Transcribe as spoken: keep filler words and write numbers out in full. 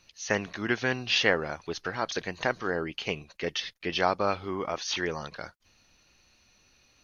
Sangudavan Chera was perhaps a contemporary king Gajabbahu of Sri Lanka.